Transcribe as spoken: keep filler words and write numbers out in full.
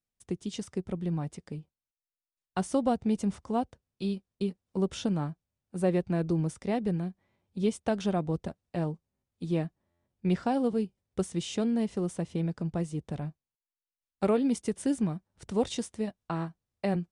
эстетической проблематикой. Особо отметим вклад И. И. Лапшина, Заветная дума Скрябина, есть также работа Л. Е. Михайловой, посвященная философеме композитора. Роль мистицизма в творчестве А. Н.